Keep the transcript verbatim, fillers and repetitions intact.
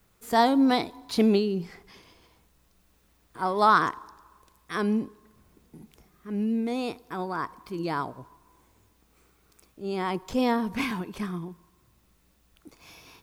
so much to me, a lot. I'm, I meant a lot to y'all. Yeah, I care about y'all.